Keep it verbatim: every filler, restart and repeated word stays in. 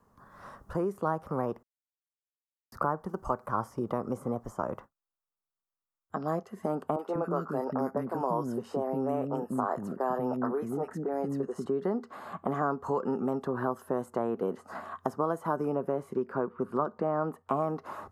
Please like and rate. Subscribe to the podcast so you don't miss an episode. I'd like to thank Andrew McLaughlin and Rebecca Moles for sharing their insights regarding a recent experience with a student and how important mental health first aid is, as well as how the university coped with lockdowns and